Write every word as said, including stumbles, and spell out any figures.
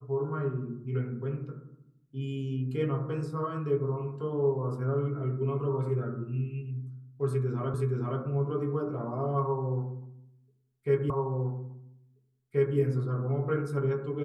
forma y, y lo encuentra. Y que no has pensado en de pronto hacer al- alguna otra cosita, algún, por si te sale, si te sale con otro tipo de trabajo, ¿qué, pi- qué piensas? O sea, ¿cómo pensarías tú que